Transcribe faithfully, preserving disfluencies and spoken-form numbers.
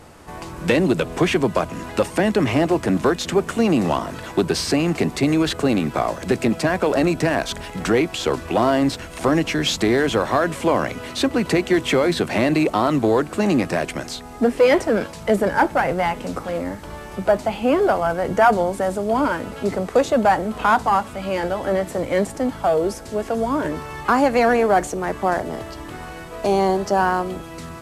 Then with the push of a button, the Phantom handle converts to a cleaning wand with the same continuous cleaning power that can tackle any task, drapes or blinds, furniture, stairs, or hard flooring. Simply take your choice of handy onboard cleaning attachments. The Phantom is an upright vacuum cleaner, but the handle of it doubles as a wand. You can push a button, pop off the handle, and it's an instant hose with a wand. I have area rugs in my apartment, and um,